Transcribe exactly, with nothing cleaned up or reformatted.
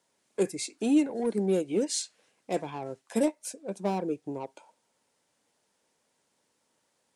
It is ien oere middeis en we hawwe krekt it waarmiten op.